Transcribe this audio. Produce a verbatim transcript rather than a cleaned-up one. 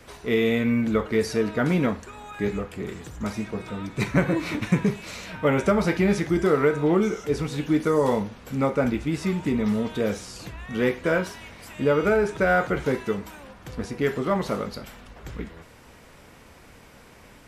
en lo que es el camino, que es lo que más importa ahorita. Bueno, estamos aquí en el circuito de Red Bull. Es un circuito no tan difícil, tiene muchas rectas y la verdad está perfecto. Así que pues vamos a avanzar. Uy.